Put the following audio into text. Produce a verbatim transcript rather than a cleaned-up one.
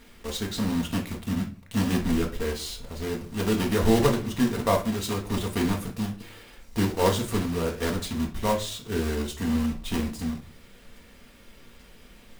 og sektoren måske kan give, give lidt mere plads. Altså, jeg, jeg ved det ikke, jeg håber det, måske er det bare fordi, jeg sidder og krydser fingre, fordi det jo også forlyder, at Apple T V Plus øh, streaming-tjenesten